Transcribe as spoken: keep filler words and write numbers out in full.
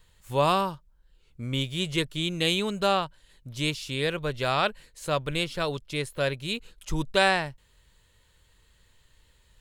वाह्! मिगी जकीन नेईं होंदा जे शेयर बजार सभनें शा उच्चे स्तर गी छूह्‌ता ऐ।